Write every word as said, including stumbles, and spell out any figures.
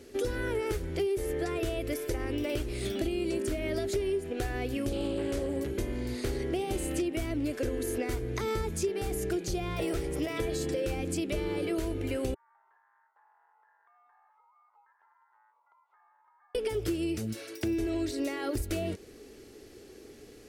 Планета из планеты странной прилетела в жизнь мою. Без тебя мне грустно, а тебе скучаю. Знаешь, что я тебя люблю. Коньки нужно успеть.